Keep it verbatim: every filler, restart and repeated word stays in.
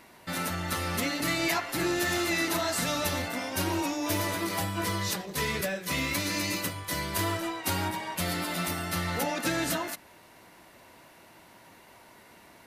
Il n'y a plus d'oiseaux pour chanter la vie aux deux enfants.